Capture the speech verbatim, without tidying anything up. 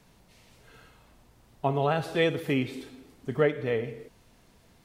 On the last day of the feast, the great day,